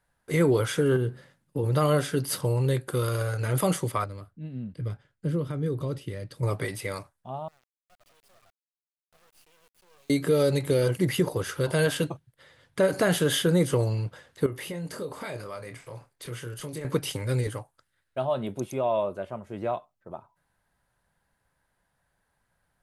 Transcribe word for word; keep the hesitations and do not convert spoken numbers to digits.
因为我是我们当时是从那个南方出发的嘛，嗯嗯。对吧？那时候还没有高铁通到北京，啊。一个那个绿皮火车，但是是但但是是那种就是偏特快的吧，那种就是中间不停的那种。然后你不需要在上面睡觉是吧？